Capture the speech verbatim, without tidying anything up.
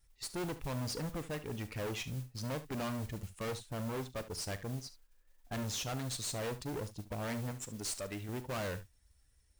He stood upon his imperfect education, his not belonging to the first families but the seconds, and his shunning society as debarring him from the study he required.